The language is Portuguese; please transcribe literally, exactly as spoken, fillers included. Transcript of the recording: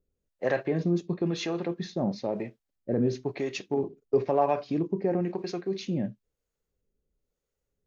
Era apenas mesmo porque eu não tinha outra opção, sabe? Era mesmo porque, tipo, eu falava aquilo porque era a única opção que eu tinha.